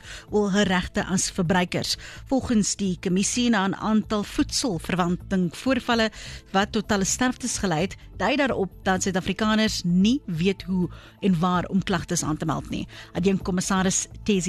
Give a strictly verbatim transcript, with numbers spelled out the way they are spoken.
oor hul regte as verbruikers. Volgens die kommissie na 'n aantal voedselverwante voorvalle wat tot talle sterftes gelei het, dui daarop dat Suid-Afrikaners nie weet hoe en waar om klagtes aan te meld nie. Adjunkt Kommissaris Tesi